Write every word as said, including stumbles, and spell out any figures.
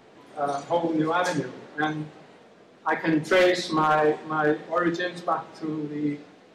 uh, whole new avenue. And I can trace my, my origins back to the